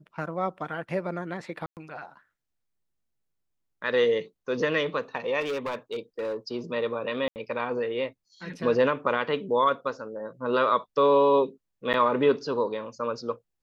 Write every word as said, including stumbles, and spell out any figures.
भरवा पराठे बनाना सिखाऊंगा। अरे तुझे नहीं पता है यार, ये बात एक चीज मेरे बारे में एक राज है ये। अच्छा। मुझे ना पराठे बहुत पसंद है, मतलब अब तो मैं और भी उत्सुक हो गया हूँ, समझ लो।